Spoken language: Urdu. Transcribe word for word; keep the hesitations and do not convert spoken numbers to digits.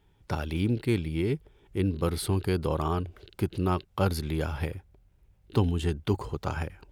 تعلیم کے لیے ان برسوں کے دوران کتنا قرض لیا ہے تو مجھے دکھ ہوتا ہے۔